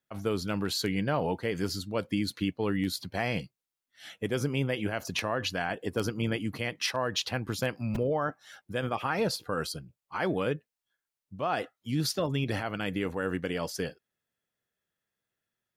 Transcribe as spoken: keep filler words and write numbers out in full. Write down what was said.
have those numbers so you know, okay, this is what these people are used to paying. It doesn't mean that you have to charge that. It doesn't mean that you can't charge ten percent more than the highest person. I would, but you still need to have an idea of where everybody else is.